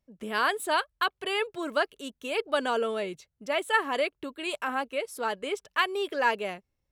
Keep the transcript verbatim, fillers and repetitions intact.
ध्यानसँ आ प्रेमपूर्वक ई केक बनौलहुँ अछि जाहिसँ हरेक टुकड़ी अहाँकेँ स्वादिष्ट आ नीक लागय।